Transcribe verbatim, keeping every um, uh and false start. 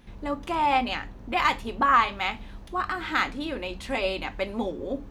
แล้วแกเนี่ยได้อธิบายไหมว่าอาหารที่อยู่ในเทรย์เนี่ยเป็นหมู